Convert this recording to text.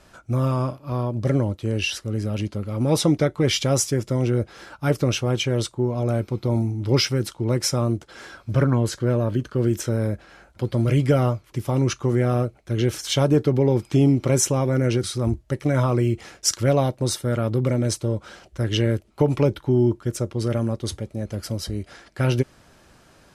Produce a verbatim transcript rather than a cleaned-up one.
No a, a Brno tiež skvelý zážitok. A mal som takové šťastie v tom, že aj v tom Švajčiarsku, ale aj potom vo Švédsku, Leksand, Brno, skvelá, Vítkovice, potom Riga, tí fanúškovia, takže všade to bolo tým preslávené, že sú tam pekné haly, skvelá atmosféra, dobré mesto, takže kompletku, keď sa pozerám na to spätne, tak som si každý